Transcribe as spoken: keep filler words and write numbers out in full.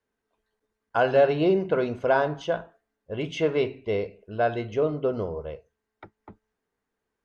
Al rientro in Francia ricevette la Legion d'Onore.